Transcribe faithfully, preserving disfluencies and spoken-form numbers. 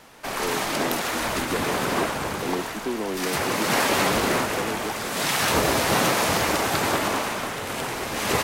On est plutôt dans une